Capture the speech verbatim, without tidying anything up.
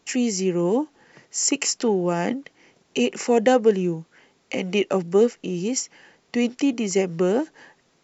three Zero six two one eight four W and Date of birth IS twenty December